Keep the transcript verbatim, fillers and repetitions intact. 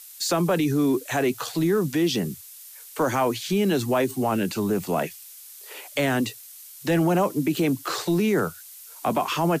somebody who had a clear vision for how he and his wife wanted to live life, and then went out and became clear about how much